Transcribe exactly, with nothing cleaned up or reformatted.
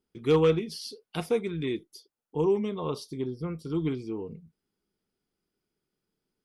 Deg awal-is, a tagellidt, ur umineɣ s tegleddunt d ugeldun.